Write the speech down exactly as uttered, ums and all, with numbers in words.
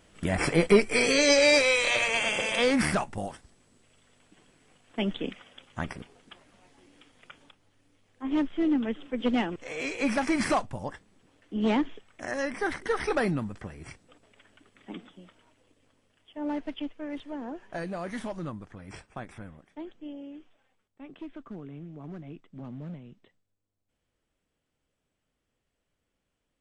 Yes, it, it, it is Stockport. Thank you. Thank you. I have two numbers for Genome. Is that in Stockport? Yes. Uh, just, just the main number, please. Thank you. Shall I put you through as well? Uh, no, I just want the number, please. Thanks very much. Thank you. Thank you for calling one one eight one one eight.